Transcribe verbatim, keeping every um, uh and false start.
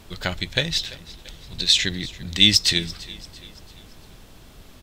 We'll copy paste. We'll distribute these two